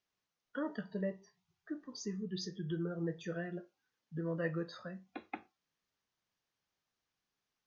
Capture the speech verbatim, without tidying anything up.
Hein, Tartelett, que pensez-vous de cette demeure naturelle ? demanda Godfrey.